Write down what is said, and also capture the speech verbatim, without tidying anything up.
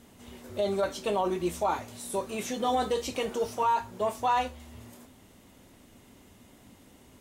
and your chicken already fried. So if you don't want the chicken to fry, don't fry,